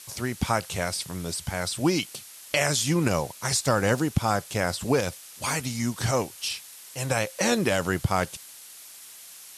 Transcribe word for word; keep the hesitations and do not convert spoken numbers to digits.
three podcasts from this past week. As you know, I start every podcast with, why do you coach? And I end every podcast